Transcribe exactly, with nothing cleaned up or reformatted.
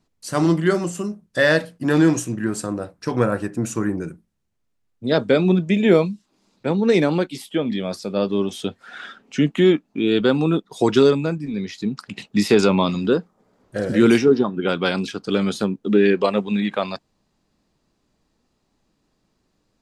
Sen bunu biliyor musun? Eğer inanıyor musun biliyorsan da. Çok merak ettim bir sorayım dedim. Ya ben bunu biliyorum. Ben buna inanmak istiyorum diyeyim aslında daha doğrusu. Çünkü e, ben bunu hocalarımdan dinlemiştim lise zamanımda. Evet. Biyoloji hocamdı galiba yanlış hatırlamıyorsam e, bana bunu ilk anlattı.